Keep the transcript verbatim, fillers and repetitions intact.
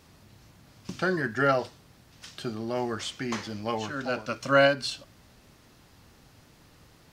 Turn your drill to the lower speeds and lower. Sure that the threads